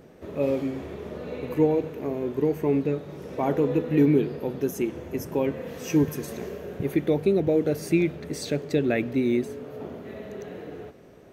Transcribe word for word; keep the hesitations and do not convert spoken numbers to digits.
um, grow uh, grow from the part of the plumule of the seed is called shoot system. If we're talking about a seed structure like this,